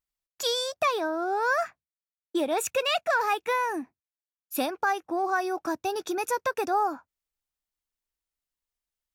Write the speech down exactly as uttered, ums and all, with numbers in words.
聞いたよー。よろしくね、後輩くん。先輩後輩を勝手に決めちゃったけど、